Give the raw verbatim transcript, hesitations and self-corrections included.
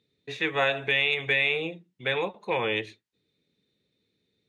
Festivais bem, bem, bem loucões.